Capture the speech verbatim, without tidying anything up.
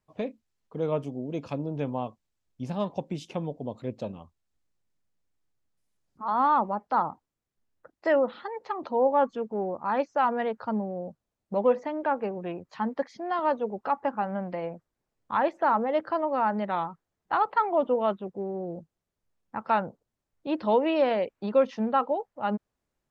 카페? 그래가지고 우리 갔는데 막 이상한 커피 시켜 먹고 막 그랬잖아. 아, 맞다. 그때 우리 한창 더워가지고 아이스 아메리카노 먹을 생각에 우리 잔뜩 신나가지고 카페 갔는데 아이스 아메리카노가 아니라 따뜻한 거 줘가지고 약간 이 더위에 이걸 준다고?